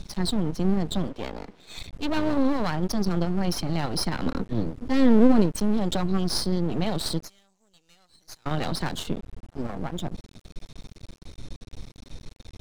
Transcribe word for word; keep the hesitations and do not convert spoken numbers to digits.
才是我们今天的重点哎。一般问候完，正常都会闲聊一下嘛。嗯。但是如果你今天的状况是你没有时间，或你没有很想要聊下去，嗯，完全。